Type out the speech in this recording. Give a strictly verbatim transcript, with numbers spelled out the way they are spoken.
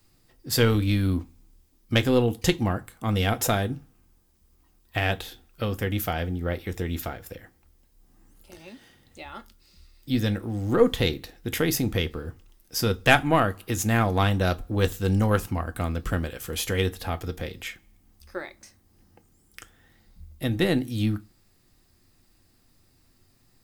So you make a little tick mark on the outside at oh thirty-five, and you write your thirty-five there. Okay, yeah. You then rotate the tracing paper so that that mark is now lined up with the north mark on the primitive, or straight at the top of the page. Correct. And then you